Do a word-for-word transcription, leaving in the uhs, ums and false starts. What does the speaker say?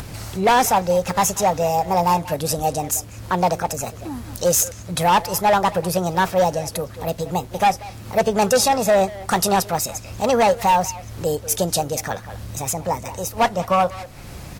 loss of the capacity of the melanin producing agents under the cortisol is dropped, is no longer producing enough reagents to repigment, because repigmentation is a continuous process. Anywhere it fails, the skin changes color. It's as simple as that. It's what they call